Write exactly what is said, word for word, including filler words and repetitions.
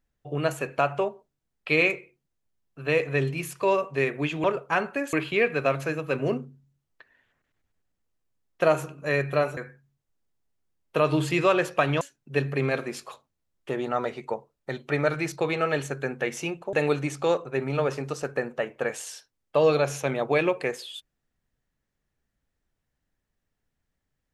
un acetato que de, del disco de Wish We All antes, We're Here, The Dark Side of the Moon, tras, eh, tras, eh, traducido al español del primer disco que vino a México. El primer disco vino en el setenta y cinco. Tengo el disco de mil novecientos setenta y tres. Todo gracias a mi abuelo, que es